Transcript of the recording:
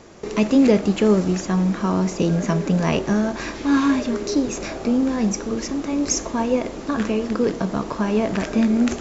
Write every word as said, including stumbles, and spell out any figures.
I think the teacher will be somehow saying something like uh !wah! your kids doing well in school sometimes quiet not very good about quiet but then